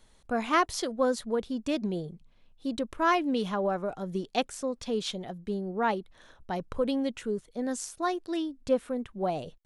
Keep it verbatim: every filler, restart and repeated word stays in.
Perhaps it was what he did mean. He deprived me, however, of the exultation of being right by putting the truth in a slightly different way.